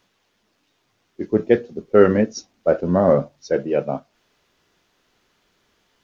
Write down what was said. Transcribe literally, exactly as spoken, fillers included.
"We could get to the Pyramids by tomorrow," said the other.